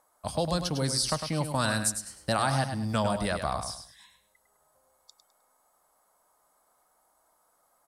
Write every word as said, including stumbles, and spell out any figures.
A whole bunch of ways of structuring your finance that I had no idea about.